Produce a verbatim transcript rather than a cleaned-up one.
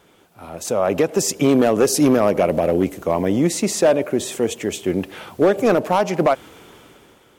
Uh, so I get this email, this email I got about a week ago. I'm a U C Santa Cruz first-year student working on a project about